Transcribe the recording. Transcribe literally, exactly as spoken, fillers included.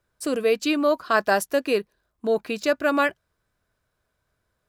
सुरवेची मोख हातासतकीर मोखीचें प्रमाण